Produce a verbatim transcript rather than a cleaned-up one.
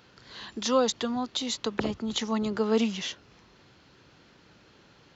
джой что молчишь что блядь ничего не говоришь